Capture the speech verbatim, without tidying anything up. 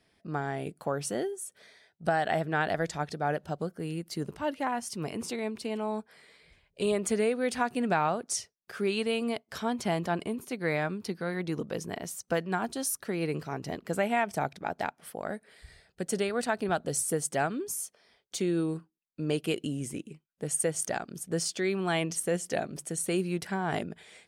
my courses, but I have not ever talked about it publicly to the podcast, to my Instagram channel. And today we're talking about creating content on Instagram to grow your doula business, but not just creating content, because I have talked about that before. But today we're talking about the systems to make it easy, the systems, the streamlined systems to save you time,